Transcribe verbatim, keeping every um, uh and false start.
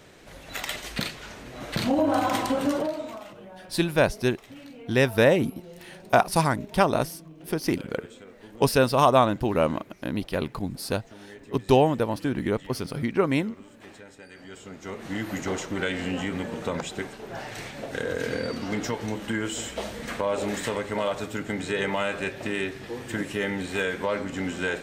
Sylvester Levey. Så han kallas för Silver. Och sen så hade han en polare, Mikael Kunze. Och de, det var en studiegrupp. Och sen så hyrde de in. Büyük bir coşkuyla yüzüncü yılını kutlamıştık. Bugün çok mutluyuz. Bazı Mustafa Kemal Atatürk'ün bize emanet ettiği Türkiye'mize, var gücümüzle